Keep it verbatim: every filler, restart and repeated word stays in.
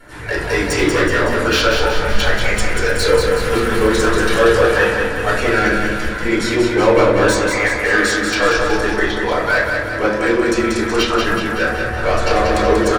They take right there on the session, and so we go down to charge like that. Our canine being healed well by the mercy and very soon charged for the integration linebacker. But the way to push push and keep that, about dropping overtime.